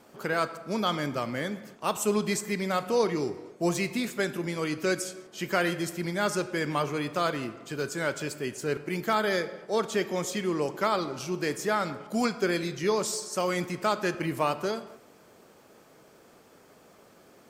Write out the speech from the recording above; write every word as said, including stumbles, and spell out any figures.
creat un amendament absolut discriminatoriu, pozitiv pentru minorități și care îi discriminează pe majoritarii cetățenii acestei țări, prin care orice consiliu local, județean, cult religios sau entitate privată